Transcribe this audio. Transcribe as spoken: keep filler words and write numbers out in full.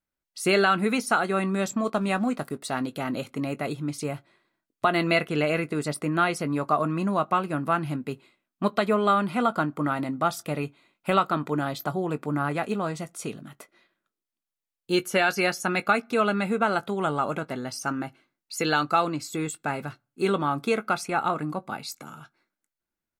Siellä on hyvissä ajoin myös muutamia muita kypsään ikään ehtineitä ihmisiä. Panen merkille erityisesti naisen, joka on minua paljon vanhempi, mutta jolla on helakanpunainen baskeri, helakanpunaista huulipunaa ja iloiset silmät. Itse asiassa me kaikki olemme hyvällä tuulella odotellessamme, sillä on kaunis syyspäivä, ilma on kirkas ja aurinko paistaa.